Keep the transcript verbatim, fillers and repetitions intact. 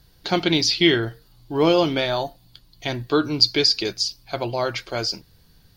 Companies here, Royal Mail and Burton's Biscuits, have a large presence.